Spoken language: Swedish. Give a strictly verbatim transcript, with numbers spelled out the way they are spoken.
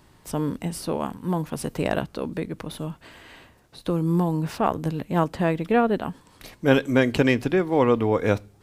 som är så mångfacetterat och bygger på så stor mångfald i allt högre grad idag. Men, men kan inte det vara då ett